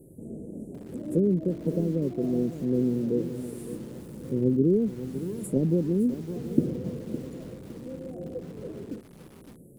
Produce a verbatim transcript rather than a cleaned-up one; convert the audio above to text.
Хотим показательные изменения были в игре. Свободный.